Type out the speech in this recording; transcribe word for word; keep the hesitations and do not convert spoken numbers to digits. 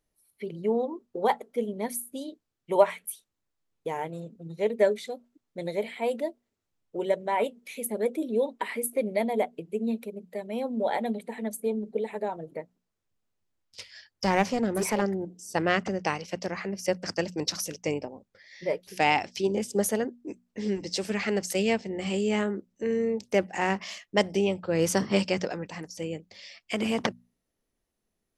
في اليوم وقت لنفسي لوحدي، يعني من غير دوشة، من غير حاجة. ولما اعيد حسابات اليوم احس ان انا لا، الدنيا كانت تمام وانا مرتاحة نفسيا من كل حاجة عملتها. تعرفي انا دي حاجة. مثلا سمعت ان تعريفات الراحه النفسيه بتختلف من شخص للتاني طبعا. ده اكيد. ففي ناس مثلا بتشوف الراحه النفسيه في ان هي مم، تبقى ماديا كويسه، هي كده تبقى مرتاحه نفسيا. انا هي